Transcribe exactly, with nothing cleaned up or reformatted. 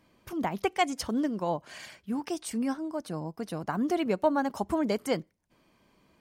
날 때까지 젓는 거, 요게 중요한 거죠. 그죠? 남들이 몇 번 만에 거품을 냈든